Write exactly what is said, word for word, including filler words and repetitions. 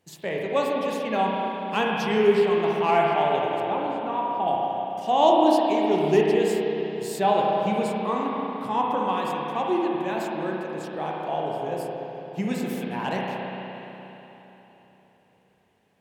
his faith. It wasn't just, you know, I'm Jewish on the high holidays. That was not Paul. Paul was a religious zealot. He was uncompromising. Probably the best word to describe Paul was this. He was a fanatic.